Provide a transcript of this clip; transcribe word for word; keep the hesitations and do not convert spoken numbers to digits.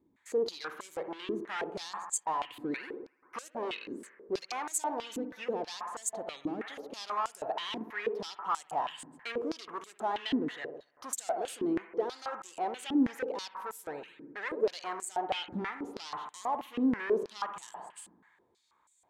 Listen to your favorite news podcasts ad-free. Good news! With Amazon Music, you have access to the largest catalog of ad-free top podcasts, included with your Prime membership. To start listening, download the Amazon Music app for free, or go to amazon dot com slash ad-free news podcasts.